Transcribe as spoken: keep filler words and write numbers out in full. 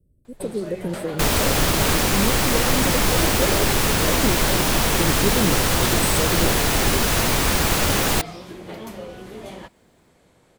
To be looking for me.